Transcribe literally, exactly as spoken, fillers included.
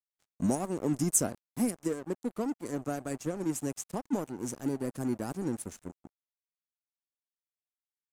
Morgen um die Zeit. Hey, habt ihr mitbekommen, bei, bei Germany's Next Topmodel ist eine der Kandidatinnen verschwunden.